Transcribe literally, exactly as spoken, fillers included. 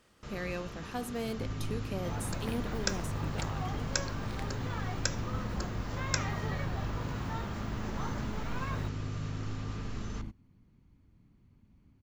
Area with her husband, two kids, and a rescue dog.